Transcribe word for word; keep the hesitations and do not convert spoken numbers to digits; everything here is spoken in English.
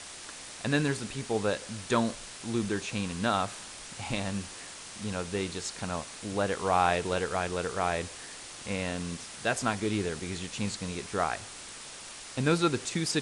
And then there's the people that don't lube their chain enough, and you know, they just kind of let it ride, let it ride, let it ride. And that's not good either, because your chain's going to get dry. And those are the two situations